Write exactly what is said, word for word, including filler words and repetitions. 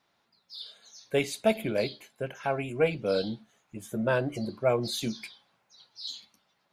They speculate that Harry Rayburn is the man in the brown suit.